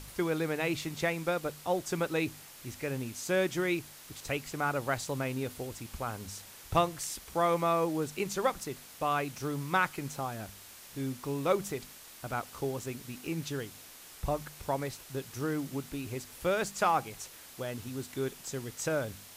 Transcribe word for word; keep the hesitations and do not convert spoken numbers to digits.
through Elimination Chamber, but ultimately he's going to need surgery, which takes him out of WrestleMania forty plans. Punk's promo was interrupted by Drew McIntyre, who gloated about causing the injury. Punk promised that Drew would be his first target when he was good to return.